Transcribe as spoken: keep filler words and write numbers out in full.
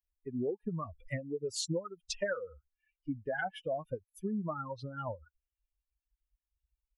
It woke him up, and with a snort of terror, he dashed off at three miles an hour.